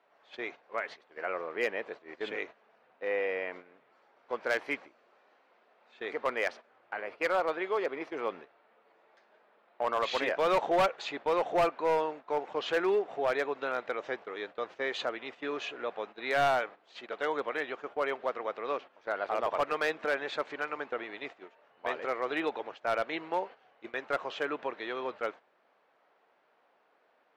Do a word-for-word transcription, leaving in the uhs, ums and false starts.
Sí. Bueno, si estuvieran los dos bien, ¿eh? Te estoy diciendo. Sí. Eh, contra el City. Sí. ¿Qué pondrías? ¿A la izquierda a Rodrigo y a Vinicius dónde? ¿O no lo ponías? Si puedo jugar, si puedo jugar con, con Joselu, jugaría con un delantero centro. Y entonces a Vinicius lo pondría, si lo tengo que poner, yo es que jugaría un cuatro cuatro dos. O sea, la a lo mejor parte. no me entra en esa final, no me entra mi Vinicius. Vale. Me entra Rodrigo como está ahora mismo y me entra Joselu porque yo voy contra el